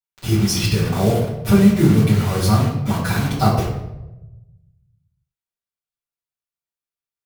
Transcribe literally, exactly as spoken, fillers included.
heben sich denn auch von den übrigen Häusern markant ab.